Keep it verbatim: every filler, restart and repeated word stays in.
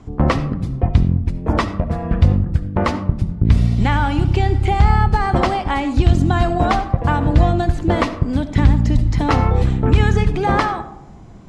Now you can tell by the way I use my words, I'm a woman's man, no time to talk. Music loud.